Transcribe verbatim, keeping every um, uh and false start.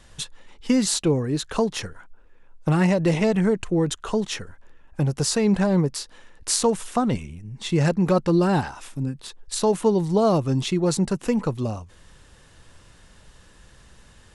His story is culture, and I had to head her towards culture, and at the same time it's, it's so funny, and she hadn't got the laugh, and it's so full of love, and she wasn't to think of love.